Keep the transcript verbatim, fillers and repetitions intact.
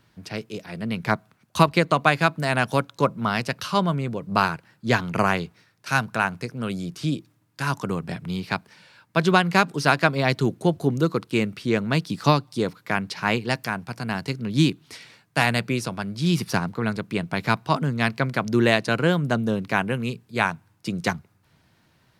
ใช้ เอ ไอ นั่นเองครับขอบเขตต่อไปครับในอนาคตกฎหมายจะเข้ามามีบทบาทอย่างไรท่ามกลางเทคโนโลยีที่ก้าวกระโดดแบบนี้ครับปัจจุบันครับอุตสาหกรรม เอ ไอ ถูกควบคุมด้วยกฎเกณฑ์เพียงไม่กี่ข้อเกี่ยวกับการใช้และการพัฒนาเทคโนโลยีแต่ในปีสองพันยี่สิบสามกำลังจะเปลี่ยนไปครับเพราะหน่วยงานกำกับดูแลจะเริ่มดำเนินการเรื่องนี้อย่างจริงจัง